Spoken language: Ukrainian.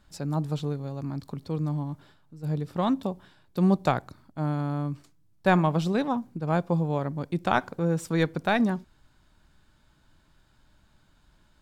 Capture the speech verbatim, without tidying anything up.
Це надважливий елемент культурного взагалі фронту. Тому так, е- тема важлива, давай поговоримо. І так, е- своє питання.